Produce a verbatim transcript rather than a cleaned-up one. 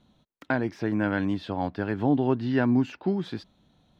Alexeï Navalny sera enterré vendredi à Moscou. C'est